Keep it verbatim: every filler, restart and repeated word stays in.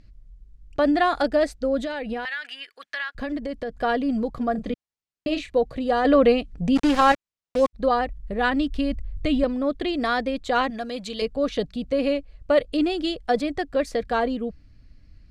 पंदरां अगस्त दो ज्हार ञारां गी उत्तराखंड दे तत्कालीन मुक्खमंत्री रमेश पोखरियाल होरें दीदीहाट, कोटद्वार, रानीखेत ते यमुनोत्री नांऽ दे चार नमें जि'ले घोशत कीते हे, पर इ'नें गी अजें तक्कर सरकारी रूप